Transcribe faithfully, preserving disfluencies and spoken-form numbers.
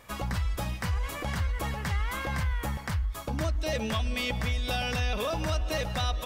मोते mummy पिलड़ हो मोते पापा